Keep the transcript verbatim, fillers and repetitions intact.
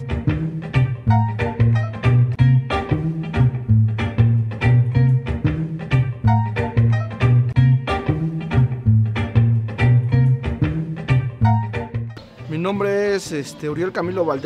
Mi nombre es este, Uriel Camilo Valdés.